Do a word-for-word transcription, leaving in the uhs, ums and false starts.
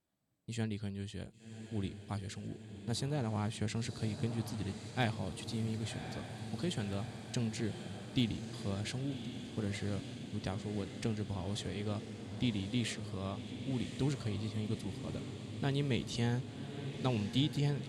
你选理科你就学物理、化学、生物。那现在的话，学生是可以根据自己的爱好去进行一个选择。我可以选择政治、地理和生物，或者是假如说我政治不好，我选一个地理、历史和物理，都是可以进行一个组合的。那你每天，那我们第一天